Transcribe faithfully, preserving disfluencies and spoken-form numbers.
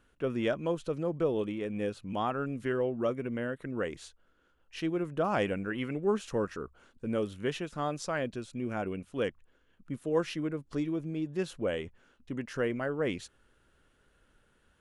of the utmost of nobility in this modern, virile, rugged American race, she would have died under even worse torture than those vicious Han scientists knew how to inflict, before she would have pleaded with me this way to betray my race.